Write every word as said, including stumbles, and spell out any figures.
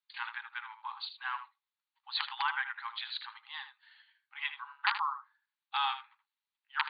It's kind of been a bit of a bust. Now, we'll see what the linebacker coach is coming in. But again, remember, um, your